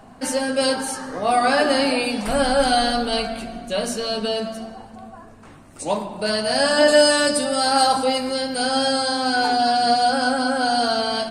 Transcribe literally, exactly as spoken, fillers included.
كسبت وعليها ما اكتسبت ربنا لا تؤاخذنا